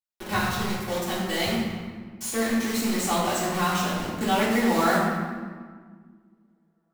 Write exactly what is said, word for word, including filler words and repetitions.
passion your full-time thing, start introducing yourself as your passion. Could not agree more.